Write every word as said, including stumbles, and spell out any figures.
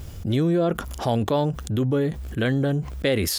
New York, हाँगकाँग, Dubai, London, Paris